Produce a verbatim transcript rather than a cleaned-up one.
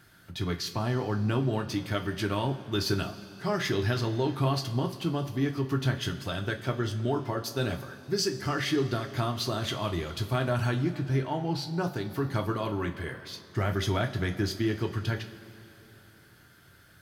To expire or no warranty coverage at all? Listen up. CarShield has a low-cost month-to-month vehicle protection plan that covers more parts than ever. Visit carshield.com slash audio to find out how you can pay almost nothing for covered auto repairs. Drivers who activate this vehicle protection...